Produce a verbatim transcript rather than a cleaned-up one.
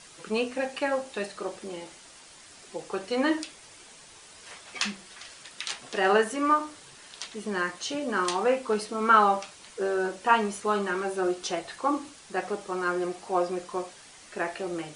крупни кракел, т.е. krupnije pukotine. Prelazimo znači na ovaj koji smo malo e, tanji sloj namazali četkom, dakle ponavljam kozmiko krakel med.